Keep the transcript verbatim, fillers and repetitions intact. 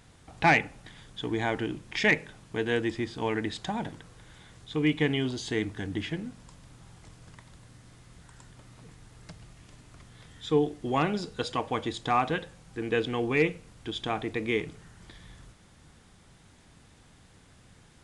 time. So we have to check whether this is already started. So we can use the same condition. So once a stopwatch is started, then there's no way to start it again.